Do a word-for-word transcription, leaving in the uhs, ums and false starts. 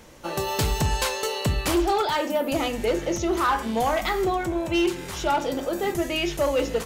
The whole idea behind this is to have more and more movies shot in Uttar Pradesh, for which the